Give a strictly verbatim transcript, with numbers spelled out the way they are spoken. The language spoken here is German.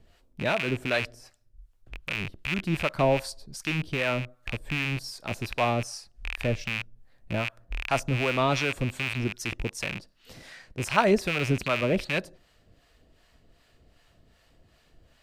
Ja, weil du vielleicht nicht, Beauty verkaufst, Skincare, Parfüms, Accessoires, Fashion, ja, hast eine hohe Marge von fünfundsiebzig Prozent. Das heißt, wenn man das jetzt mal berechnet,